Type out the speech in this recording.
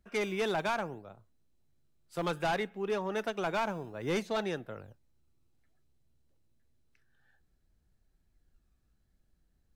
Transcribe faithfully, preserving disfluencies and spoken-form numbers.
के लिए लगा रहूंगा, समझदारी पूरे होने तक लगा रहूंगा, यही स्वनियंत्रण है।